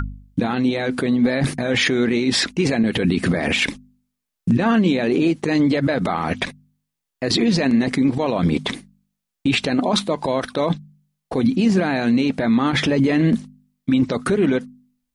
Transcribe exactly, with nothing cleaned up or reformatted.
Dániel könyve, első rész, tizenötödik vers. Dániel étrendje bevált. Ez üzen nekünk valamit. Isten azt akarta, hogy Izrael népe más legyen, mint a körülött